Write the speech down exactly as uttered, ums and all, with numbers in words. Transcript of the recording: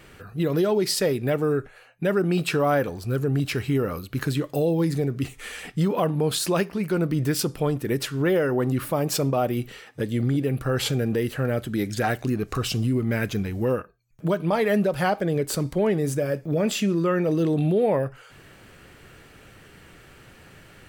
You know, they always say never never meet your idols, never meet your heroes, because you're always going to be, you are most likely going to be disappointed. It's rare when you find somebody that you meet in person and they turn out to be exactly the person you imagined they were. What might end up happening at some point is that once you learn a little more,